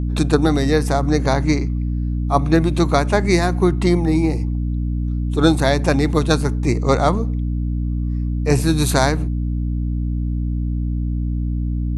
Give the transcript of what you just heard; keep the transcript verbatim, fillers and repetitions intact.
तो तब में मेजर साहब ने कहा कि आपने भी तो कहा था कि यहाँ कोई टीम नहीं है, तुरंत सहायता नहीं पहुँचा सकती, और अब एस एच ओ साहब